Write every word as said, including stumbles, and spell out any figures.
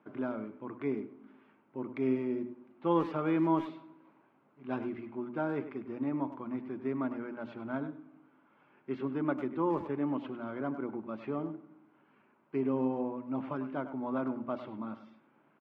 clave. ¿Por qué? Porque todos sabemos las dificultades que tenemos con este tema a nivel nacional. Es un tema que todos tenemos una gran preocupación, pero nos falta como dar un paso más.